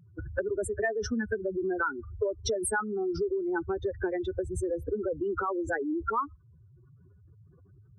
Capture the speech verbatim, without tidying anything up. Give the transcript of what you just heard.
Pentru că se creează și un efect de bumerang. Tot ce înseamnă în jurul unei afaceri care începe să se restrângă din cauza Inca,